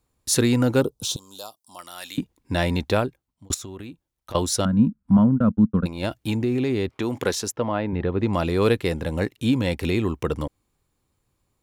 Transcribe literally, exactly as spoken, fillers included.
Srinagar, Shimla, Manali, Nainital, Mussoorie, Kausani, mount Abu തുടങ്ങിയ ഇന്ത്യയിലെ ഏറ്റവും പ്രശസ്തമായ നിരവധി മലയോര കേന്ദ്രങ്ങൾ ഈ മേഖലയിൽ ഉൾപ്പെടുന്നു.